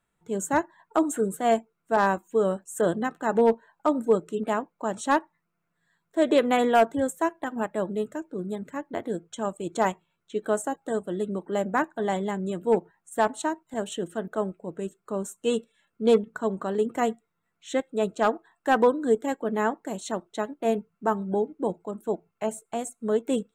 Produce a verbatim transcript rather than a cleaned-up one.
Thiếu sát, ông dừng xe và vừa sờ nắp cabo, ông vừa kín đáo quan sát. Thời điểm này lò thiêu xác đang hoạt động nên các tù nhân khác đã được cho về trại. Chỉ có Sutter và linh mục Lambert ở lại làm nhiệm vụ giám sát theo sự phân công của Bekowski nên không có lính canh. Rất nhanh chóng, cả bốn người thay quần áo cải sọc trắng đen bằng bốn bộ quân phục ét ét mới tinh.